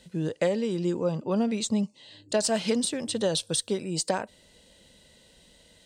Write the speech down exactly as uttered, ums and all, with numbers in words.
byde alle elever en undervisning, der tager hensyn til deres forskellige start.